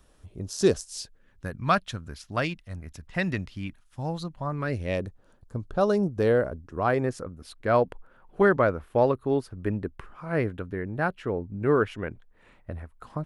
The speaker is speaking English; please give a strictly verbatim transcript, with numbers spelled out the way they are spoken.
insists that much of this light and its attendant heat falls upon my head, compelling there a dryness of the scalp, whereby the follicles have been deprived of their natural nourishment, and have